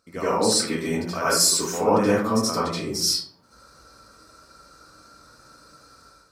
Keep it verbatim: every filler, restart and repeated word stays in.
ausgedehnt als zuvor der Konstantins.